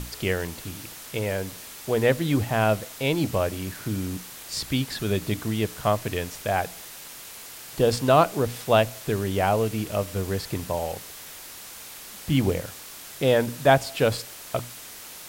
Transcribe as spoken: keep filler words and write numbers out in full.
It's guaranteed. And whenever you have anybody who speaks with a degree of confidence that does not reflect the reality of the risk involved, beware. And that's just a